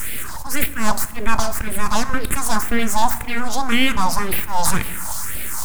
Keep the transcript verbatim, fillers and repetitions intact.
Os estados federal fazerão muitas ações extraordinárias, ou seja,